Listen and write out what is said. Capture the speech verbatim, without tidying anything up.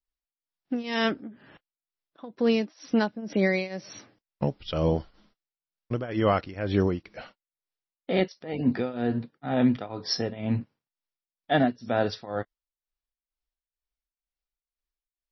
Yeah. Hopefully it's nothing serious. Hope so. What about you, Aki? How's your week? It's been good. I'm dog sitting. And that's about as far